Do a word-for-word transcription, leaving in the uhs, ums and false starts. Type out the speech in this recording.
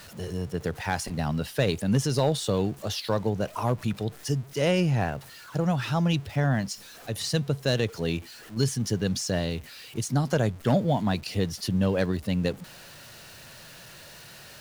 th that they're passing down the faith. And this is also a struggle that our people today have. I don't know how many parents I've sympathetically listened to them say, it's not that I don't want my kids to know everything that